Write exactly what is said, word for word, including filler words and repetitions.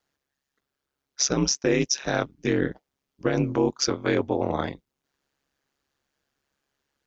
Some states have their brand books available online.